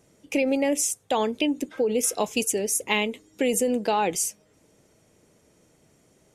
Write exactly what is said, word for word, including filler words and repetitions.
Criminals taunted the police officers and prison guards.